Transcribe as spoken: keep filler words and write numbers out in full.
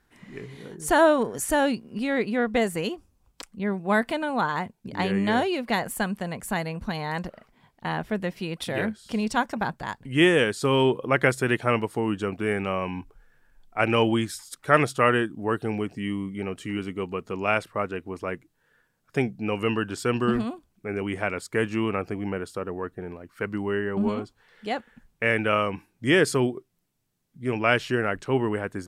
Yeah, yeah, yeah. So, so you're you're busy. You're working a lot. Yeah, I know yeah. you've got something exciting planned uh, for the future. Yes. Can you talk about that? Yeah. So, like I said, it kind of before we jumped in, um, I know we kind of started working with you, you know, two years ago, but the last project was like, I think November, December, mm-hmm. and then we had a schedule, and I think we might have started working in like February. It mm-hmm. was. Yep. And um, yeah, so you know, last year in October we had this